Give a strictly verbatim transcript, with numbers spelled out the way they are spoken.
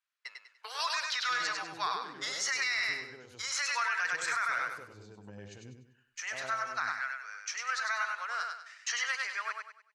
모든 기도의 제목과 인생의 인생관을 가지고 살아가는 주님 사랑하는 거 아니라는 거예요. 주님을 사랑하는 거는 주님의 계명을